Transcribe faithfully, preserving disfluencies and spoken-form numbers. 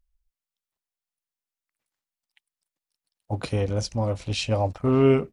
Ok, laisse-moi réfléchir un peu.